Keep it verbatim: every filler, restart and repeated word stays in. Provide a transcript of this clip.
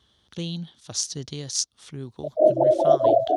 clean, fastidious, frugal and refined.